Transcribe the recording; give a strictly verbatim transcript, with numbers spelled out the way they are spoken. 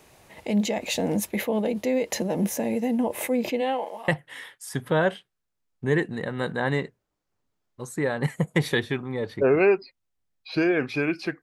injections before they do it to them so they're not freaking out. Süper. Nere, yani, yani nasıl yani? Şaşırdım gerçekten. Evet. Şey hemşire çık